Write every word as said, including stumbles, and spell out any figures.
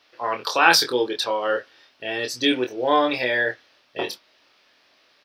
on classical guitar, and it's a dude with long hair, and it's